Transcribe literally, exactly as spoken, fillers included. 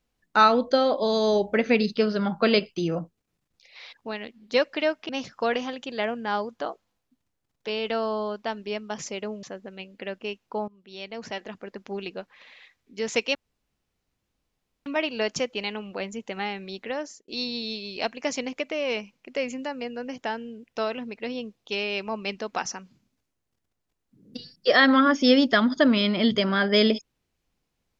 auto o preferís que usemos colectivo? Bueno, yo creo que mejor es alquilar un auto, pero también va a ser un, o sea, también creo que conviene usar el transporte público. Yo sé que en Bariloche tienen un buen sistema de micros y aplicaciones que te, que te dicen también dónde están todos los micros y en qué momento pasan. Y además así evitamos también el tema del estrés,